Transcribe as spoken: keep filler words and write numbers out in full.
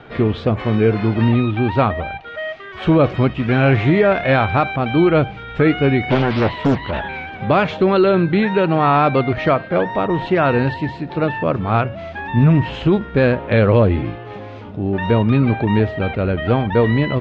que o sanfoneiro Domingos usava. Sua fonte de energia é a rapadura feita de cana-de-açúcar. Basta uma lambida numa aba do chapéu para o cearense se transformar num super-herói. O Belmino, no começo da televisão, Belmino